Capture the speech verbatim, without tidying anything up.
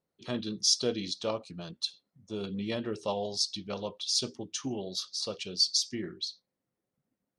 Independent studies document the Neanderthals developed simple tools such as spears.